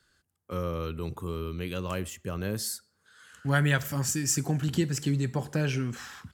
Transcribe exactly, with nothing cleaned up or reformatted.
Euh, donc euh, Mega Drive, Super N E S. Ouais, mais enfin, c'est, c'est compliqué parce qu'il y a eu des portages. Pff,